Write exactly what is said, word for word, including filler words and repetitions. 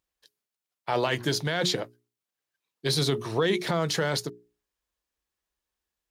I like this matchup. This is a great contrast